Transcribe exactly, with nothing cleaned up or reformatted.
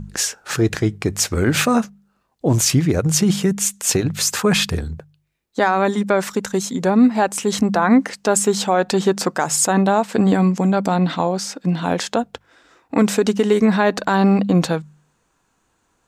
Friederike Zwölfer, und Sie werden sich jetzt selbst vorstellen. Ja, lieber Friedrich Idam, herzlichen Dank, dass ich heute hier zu Gast sein darf in Ihrem wunderbaren Haus in Hallstatt und für die Gelegenheit, ein Interview